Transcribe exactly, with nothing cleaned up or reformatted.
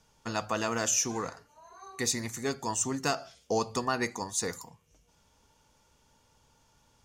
con la palabra shura, que significa consulta o toma de consejo.